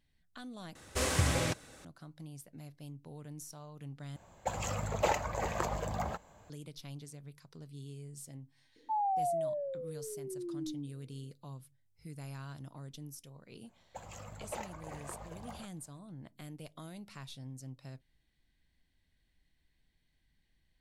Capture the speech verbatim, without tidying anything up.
Unlike companies that may have been bought and sold and brand leader changes every couple of years, and there's not a real sense of continuity of who they are, an origin story. S M E leaders are really hands-on, and their own passions and purpose